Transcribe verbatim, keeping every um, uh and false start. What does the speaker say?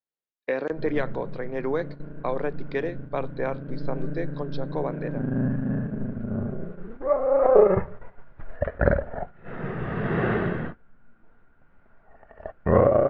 Errenteriako traineruek aurretik ere parte hartu izan dute Kontxako Banderan.